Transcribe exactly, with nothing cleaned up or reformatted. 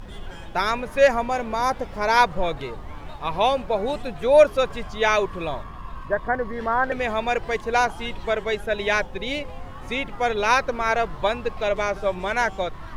तामसे हमर माथ खराब भऽ गेल आ हम बहुत जोरसँ चिचिया उठलहुँ जखन विमानमे हमर पछिला सीट पर बैसल यात्री सीट पर लात मारब बंद करबासँ मना कऽ